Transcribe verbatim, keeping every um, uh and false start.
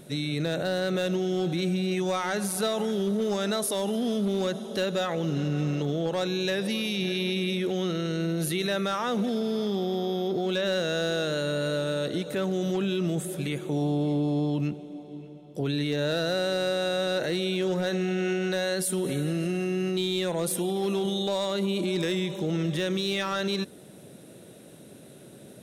الذين آمنوا به وعزروه ونصروه واتبعوا النور الذي أنزل معه أولئك هم المفلحون قل يا أيها الناس إني رسول الله إليكم جميعا